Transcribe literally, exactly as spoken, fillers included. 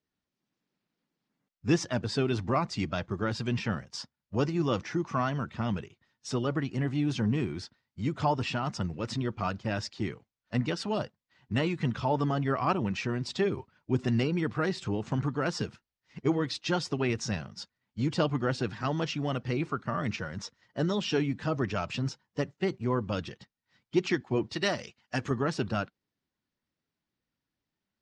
This episode is brought to you by Progressive Insurance. Whether you love true crime or comedy, celebrity interviews or news, you call the shots on what's in your podcast queue. And guess what? Now you can call them on your auto insurance too, with the Name Your Price tool from Progressive. It works just the way it sounds. You tell Progressive how much you want to pay for car insurance, and they'll show you coverage options that fit your budget. Get your quote today at progressive dot com.